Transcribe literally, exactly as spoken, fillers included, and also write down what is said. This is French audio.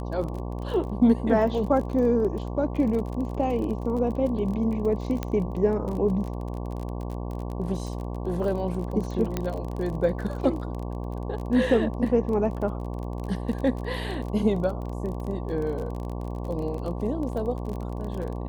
J'avoue. Mais Bah, je bon. crois que je crois que le constat est sans appel, les binge-watcher, c'est bien un hobby. Oui, vraiment, je C'est pense que sûr. oui, là, on peut être d'accord. Nous sommes complètement d'accord. Et ben, c'était euh, un un plaisir de savoir qu'on partage